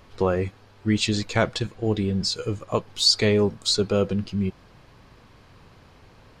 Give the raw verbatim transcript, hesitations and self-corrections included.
Play reaches a captive audience of upscale suburban communities.